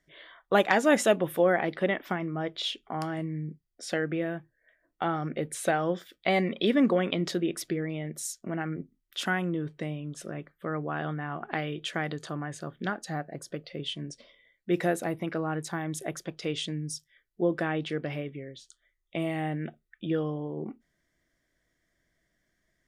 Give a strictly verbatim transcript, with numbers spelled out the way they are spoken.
like, as I said before, I couldn't find much on Serbia um, itself. And even going into the experience, when I'm trying new things, like for a while now, I try to tell myself not to have expectations, because I think a lot of times expectations will guide your behaviors, and you'll